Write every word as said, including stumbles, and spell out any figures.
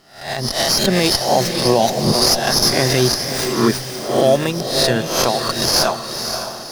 an estimate of problems and really reforming the dog itself.